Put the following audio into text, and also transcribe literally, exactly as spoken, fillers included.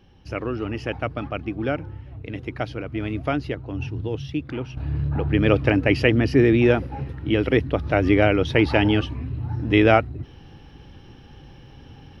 Desarrollo en esa etapa en particular, en este caso la primera infancia, con sus dos ciclos, los primeros treinta y seis meses de vida y el resto hasta llegar a los seis años de edad.